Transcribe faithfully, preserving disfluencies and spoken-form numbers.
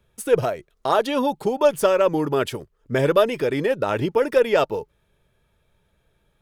નમસ્તે ભાઈ, આજે હું ખૂબ જ સારા મૂડમાં છું. મહેરબાની કરીને દાઢી પણ કરી આપો.